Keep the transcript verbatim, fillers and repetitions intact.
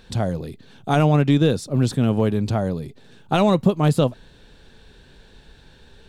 entirely. I don't want to do this. I'm just going to avoid it entirely. I don't want to put myself